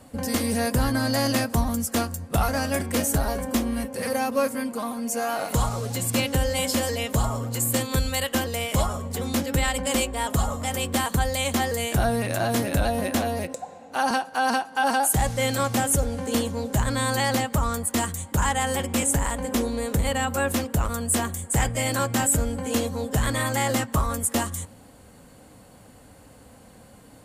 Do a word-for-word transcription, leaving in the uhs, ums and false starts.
जी है गाना ले ले पॉन्स का, बारह लड़के साथ घूमे, तेरा बॉयफ्रेंड कौन सा? वो जिसके डोले शोले, वो जिससे मन मेरा डोले, वो जो मुझे प्यार करेगा, वो करेगा हले हले। आए आए आए आए आहा आहा आहा। सते नौता सुनती हूँ गाना ले ले पॉन्स का, बारह लड़के साथ घूमे, मेरा बॉयफ्रेंड कौन सा? सते नौता सुनती हूँ गाना ले ले पॉन्स का।